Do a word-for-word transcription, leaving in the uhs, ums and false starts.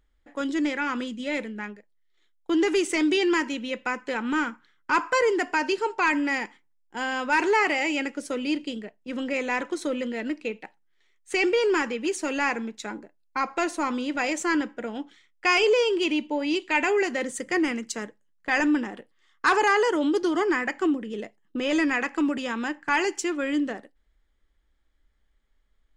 கொஞ்ச நேரம் அமைதியா இருந்தாங்க. குந்தவி செம்பியன் மாதேவிய பார்த்து, அம்மா, அப்பர் இந்த பதிகம் பாடின அஹ் வரலாற எனக்கு சொல்லியிருக்கீங்க, இவங்க எல்லாருக்கும் சொல்லுங்கன்னு கேட்டா. செம்பியன் மாதேவி சொல்ல ஆரம்பிச்சாங்க. அப்பர் சுவாமி வயசானப்புறம் கைலேங்கிரி போய் கடவுளை தரிசிக்க நினைச்சாரு. கிளம்புனாரு. அவரால் ரொம்ப தூரம் நடக்க முடியல. மேல நடக்க முடியாம களைச்சு விழுந்தாரு.